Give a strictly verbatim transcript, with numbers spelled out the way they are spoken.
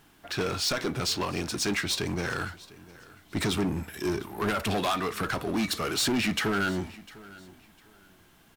to Second Thessalonians, it's interesting there, because when, uh, we're going to have to hold on to it for a couple weeks, but as soon as you turn